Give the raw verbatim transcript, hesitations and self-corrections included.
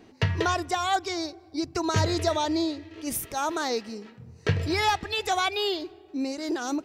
मर जाओगी, ये तुम्हारी जवानी किस काम आएगी। ये अपनी जवानी मेरे नाम